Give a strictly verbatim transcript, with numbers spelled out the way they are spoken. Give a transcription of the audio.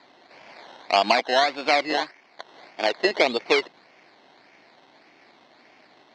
Uh, Mike Waz is out here, and I think I'm the first